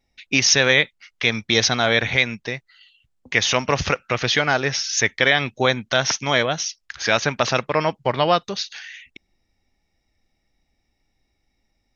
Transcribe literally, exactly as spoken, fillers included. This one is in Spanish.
y se ve que empiezan a haber gente que son profe- profesionales, se crean cuentas nuevas, se hacen pasar por, no- por novatos